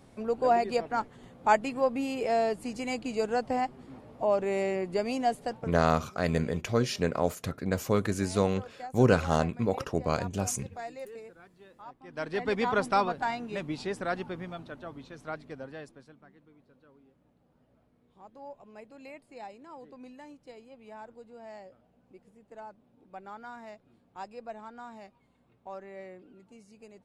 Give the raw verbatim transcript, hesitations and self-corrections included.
हम लोग को है कि अपना पार्टी को भी सींचने की जरूरत है. Nach einem enttäuschenden Auftakt in der Folgesaison wurde Hahn im Oktober entlassen.